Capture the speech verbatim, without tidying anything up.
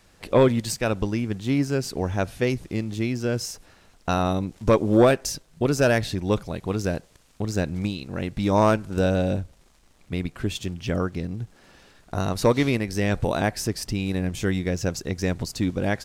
oh, you just got to believe in Jesus or have faith in Jesus. Um, but what what does that actually look like? What does that what does that mean, right? Beyond the maybe Christian jargon. Um, so I'll give you an example. Acts sixteen, and I'm sure you guys have examples too. But Acts